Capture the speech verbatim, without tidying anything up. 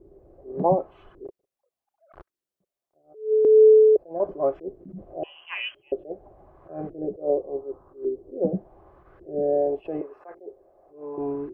launch. Uh, now it's launching. Uh, I'm going to go over to here and show you the second um,